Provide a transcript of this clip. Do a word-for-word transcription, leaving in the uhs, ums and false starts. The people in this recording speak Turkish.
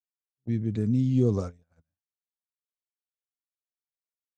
Birbirlerini yiyorlar yani.